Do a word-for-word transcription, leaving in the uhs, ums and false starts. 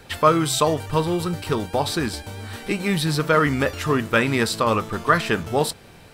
foes, solve puzzles and kill bosses. It uses a very Metroidvania style of progression, whilst